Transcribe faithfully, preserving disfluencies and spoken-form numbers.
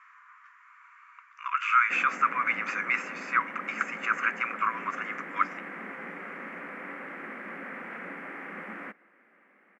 Ну что, еще с тобой увидимся вместе все. И сейчас хотим к другому сходить в гости.